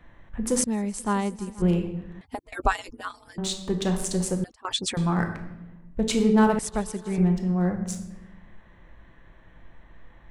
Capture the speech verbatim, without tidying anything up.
Princess Mary sighed deeply, and thereby acknowledged the justice of Natasha's remark, but she did not express agreement in words.